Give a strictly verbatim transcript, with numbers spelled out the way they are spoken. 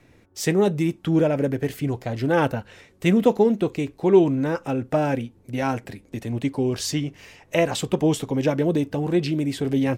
se non addirittura l'avrebbe perfino cagionata, tenuto conto che Colonna, al pari di altri detenuti corsi, era sottoposto, come già abbiamo detto, a un regime di sorveglianza